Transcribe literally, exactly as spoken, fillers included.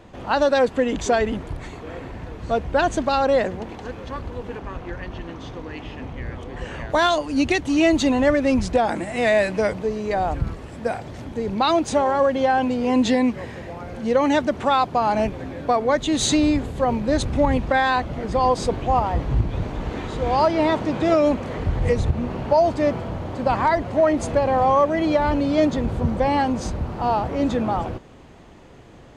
I thought that was pretty exciting. But that's about it. Let's talk a little bit about your engine installation here. As we look well, you get the engine and everything's done. Uh, the the, uh, the the mounts are already on the engine. You don't have the prop on it, but what you see from this point back is all supplied. So all you have to do is bolt it to the hard points that are already on the engine from Van's uh, engine mount.